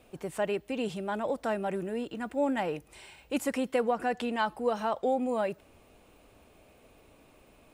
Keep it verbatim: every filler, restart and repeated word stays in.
I te whare pirihimana o Taumarunui ina pōnei. I tuki te waka ki ngā kuaha o mua i